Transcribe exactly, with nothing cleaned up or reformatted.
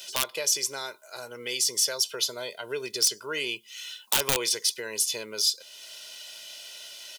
podcast. He's not an amazing salesperson. I, I really disagree. I've always experienced him as